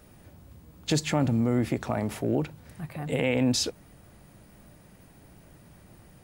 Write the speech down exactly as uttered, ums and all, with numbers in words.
Just trying to move your claim forward. Okay. And